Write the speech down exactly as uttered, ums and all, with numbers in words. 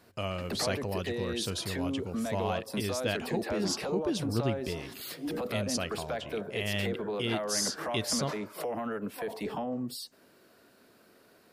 of psychological or sociological thought is that hope is hope is really big to put that in psychology, it's and capable of powering approximately some, four hundred fifty homes.